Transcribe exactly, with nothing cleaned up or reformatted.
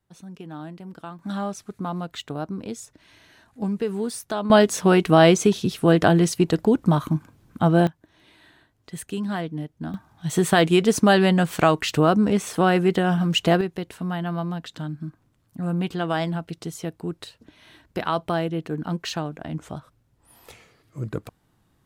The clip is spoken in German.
Also genau in dem Krankenhaus, wo die Mama gestorben ist. Unbewusst damals, heute weiß ich, ich wollte alles wieder gut machen. Aber das ging halt nicht. Ne? Es ist halt jedes Mal, wenn eine Frau gestorben ist, war ich wieder am Sterbebett von meiner Mama gestanden. Aber mittlerweile habe ich das ja gut bearbeitet und angeschaut einfach. Und der